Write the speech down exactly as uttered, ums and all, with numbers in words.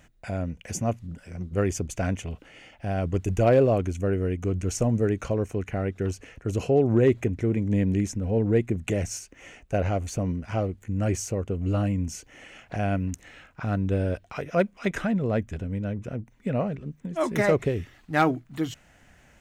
Um, it's not very substantial, uh, but the dialogue is very, very good. There's some very colourful characters. There's a whole rake, including Liam Neeson, a whole rake of guests that have some have nice sort of lines. Um, and uh, I, I, I kind of liked it. I mean, I, I you know, it's okay. It's okay. Now, there's